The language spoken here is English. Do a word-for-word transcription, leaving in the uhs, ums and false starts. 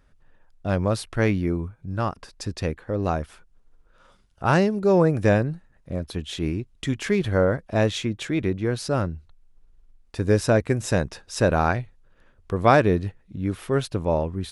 I must pray you not to take her life." "I am going, then," answered she, "to treat her as she treated your son." "To this I consent," said I, "provided you first of all